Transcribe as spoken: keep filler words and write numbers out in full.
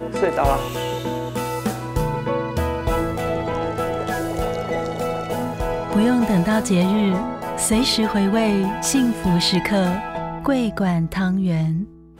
睡着了。不用等到节日，随时回味幸福时刻。桂冠汤圆。